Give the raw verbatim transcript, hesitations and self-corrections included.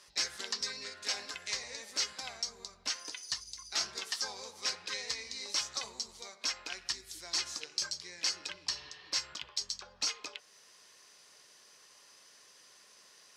every minute and every hour, and before the day is over, I give thanks again.